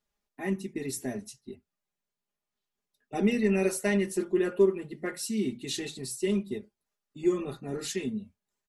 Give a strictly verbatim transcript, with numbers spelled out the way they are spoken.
антиперистальтики. По мере нарастания циркуляторной гипоксии кишечной стенки, ионных нарушений,